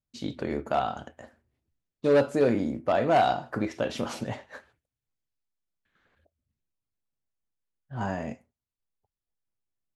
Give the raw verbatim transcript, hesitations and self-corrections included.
しいというか、主張が強い場合は首振ったりしますね。はい。